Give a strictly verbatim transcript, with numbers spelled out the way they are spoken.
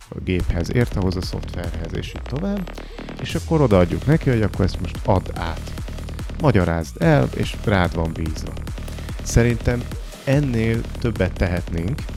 a géphez ért, ahhoz a szoftverhez, és így tovább, és akkor odaadjuk neki, hogy akkor ezt most add át. Magyarázd el, és rád van bízva. Szerintem ennél többet tehetnénk,